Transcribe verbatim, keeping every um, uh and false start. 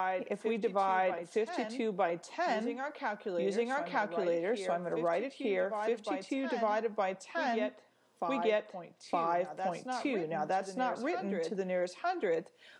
if we divide fifty-two by ten using our calculator, using our calculator, so I'm going to write it here, fifty-two divided by ten, we get five point two. Now that's not written to the nearest hundredth,